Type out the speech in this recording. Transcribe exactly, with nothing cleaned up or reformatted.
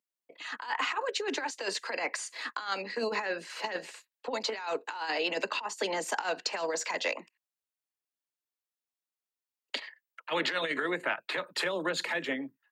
Uh, how would you address those critics um, who have have pointed out, uh, you know, the costliness of tail risk hedging? I would generally agree with that. Tail, tail risk hedging